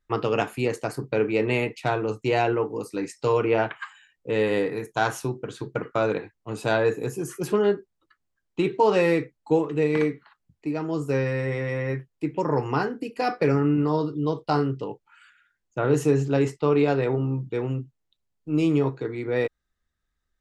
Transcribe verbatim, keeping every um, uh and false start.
cinematografía está súper bien hecha, los diálogos, la historia, eh, está súper, súper padre. O sea, es, es, es es un tipo de, co- de, digamos, de tipo romántica, pero no, no tanto. ¿Sabes? Es la historia de un, de un niño que vive